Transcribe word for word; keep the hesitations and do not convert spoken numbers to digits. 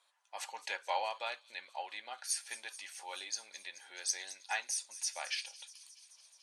Aufgrund der Bauarbeiten im Audimax findet die Vorlesung in den Hörsälen eins und zwei statt.